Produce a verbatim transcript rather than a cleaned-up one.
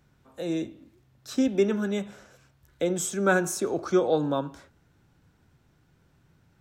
Ee, ki benim hani endüstri mühendisliği okuyor olmam